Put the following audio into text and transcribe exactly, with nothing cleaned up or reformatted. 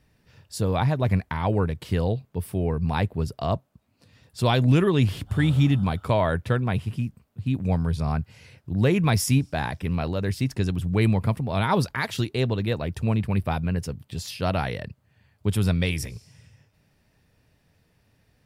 So I had like an hour to kill before Mike was up. So I literally preheated my car, turned my heat heat warmers on, laid my seat back in my leather seats because it was way more comfortable. And I was actually able to get like twenty, twenty-five minutes of just shut-eye in, which was amazing.